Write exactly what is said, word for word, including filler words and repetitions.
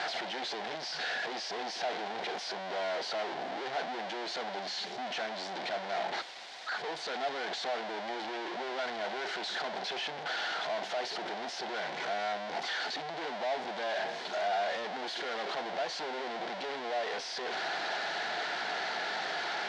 It's producing. He's, he's, he's taking wickets, and uh, so we hope you enjoy some of these new changes that are coming out. Also, another exciting bit of news, we're, we're running a Referees competition on Facebook and Instagram. Um, so you can get involved with that uh, at North Spiro dot com. Basically, we're going to be giving away a set